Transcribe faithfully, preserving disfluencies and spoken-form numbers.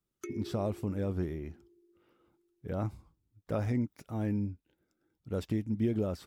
ein Schal von R W E. Ja, da hängt ein, da steht ein Bierglas